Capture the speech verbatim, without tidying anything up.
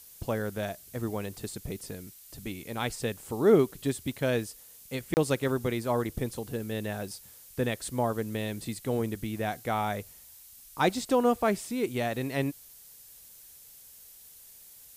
player that everyone anticipates him to be. And I said Farouk just because it feels like everybody's already penciled him in as the next Marvin Mims. He's going to be that guy. I just don't know if I see it yet. And, and